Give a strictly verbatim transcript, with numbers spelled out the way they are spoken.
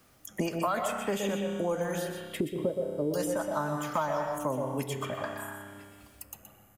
The Archbishop orders to put Alyssa on trial for witchcraft.